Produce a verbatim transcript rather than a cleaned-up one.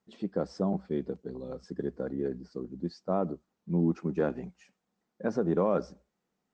notificação feita pela Secretaria de Saúde do Estado no último dia vinte. Essa virose